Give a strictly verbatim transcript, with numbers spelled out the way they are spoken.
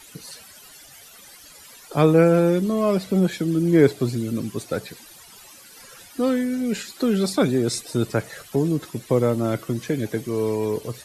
Ale, no, ale z pewnością nie jest pozytywną postacią. No i już to już w zasadzie jest tak powolutku pora na kończenie tego odcinka.